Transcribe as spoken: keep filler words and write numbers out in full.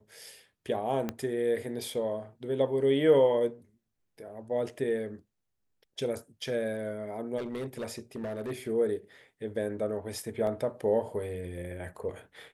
piante, che ne so. Dove lavoro io, a volte c'è la- c'è annualmente la settimana dei fiori e vendono queste piante a poco e ecco,